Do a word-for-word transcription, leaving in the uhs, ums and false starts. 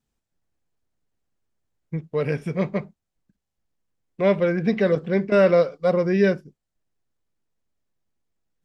Por eso. No, pero dicen que a los treinta la- las rodillas